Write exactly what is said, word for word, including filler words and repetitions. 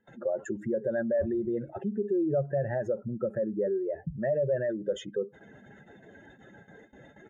Karcsú fiatalember lévén a kikötői raktárházak munkafelügyelője mereven elutasított.